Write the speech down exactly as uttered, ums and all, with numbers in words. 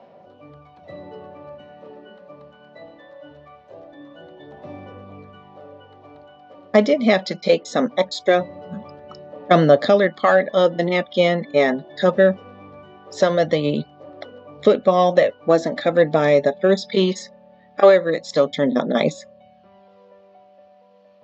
I did have to take some extra from the colored part of the napkin and cover some of the football that wasn't covered by the first piece. However, it still turned out nice.